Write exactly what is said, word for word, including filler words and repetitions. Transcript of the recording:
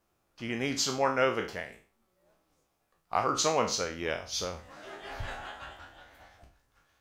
Do you need some more Novocaine? I heard someone say yes. So